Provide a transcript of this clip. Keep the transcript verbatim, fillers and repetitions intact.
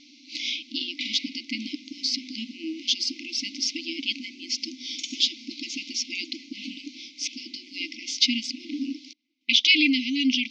І кожна дитина по-особливому може зобразити своє рідне місто, може показати свою духовну складову якраз через малюнок. А ще Ліна Галан